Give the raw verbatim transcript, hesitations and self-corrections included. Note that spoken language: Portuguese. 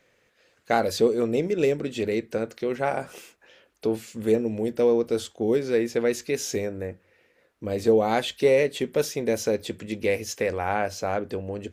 Cara, se eu, eu nem me lembro direito, tanto que eu já tô vendo muitas outras coisas, aí você vai esquecendo, né? Mas eu acho que é tipo assim, dessa tipo de guerra estelar, sabe? Tem um monte de